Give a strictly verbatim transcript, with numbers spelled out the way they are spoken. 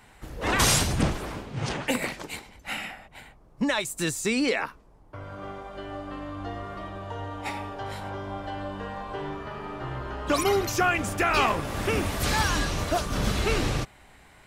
Nice to see ya. The moon shines down!